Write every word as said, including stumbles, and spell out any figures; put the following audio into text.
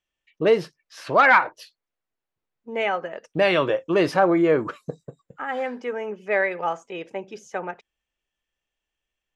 Liz Swaggart. Nailed it. Nailed it. Liz, how are you? I am doing very well, Steve. Thank you so much.